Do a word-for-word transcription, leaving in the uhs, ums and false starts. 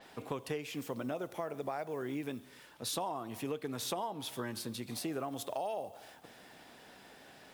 a quotation from another part of the Bible or even a song. If you look in the Psalms, for instance, you can see that almost all